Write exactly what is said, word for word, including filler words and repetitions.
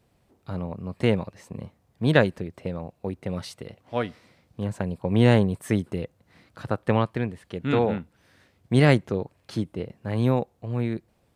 あののテーマをですね、未来というテーマを置いてまして、はい、皆さんにこう未来について語ってもらってるんですけど、うんうん、未来と聞いて何を思い